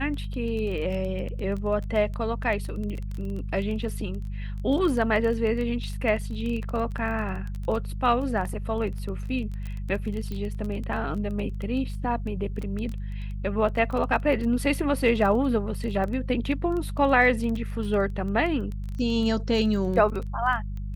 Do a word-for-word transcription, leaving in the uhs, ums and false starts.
que é, eu vou até colocar isso. A gente, assim, usa, mas às vezes a gente esquece de colocar outros para usar. Você falou aí do seu filho. Meu filho esses dias também tá, anda meio triste, sabe? Meio deprimido. Eu vou até colocar para ele. Não sei se você já usa ou você já viu. Tem tipo uns colarzinhos difusor também. Sim, eu tenho um. Já ouviu falar?